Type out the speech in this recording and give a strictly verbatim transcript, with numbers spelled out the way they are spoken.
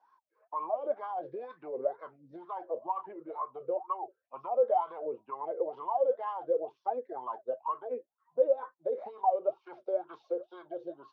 A lot of guys did do it. Like, just like a lot of people that don't know. Another guy that was doing it, it was a lot of guys that was thinking like that. But they they they came out of the fifth and the sixth and this and the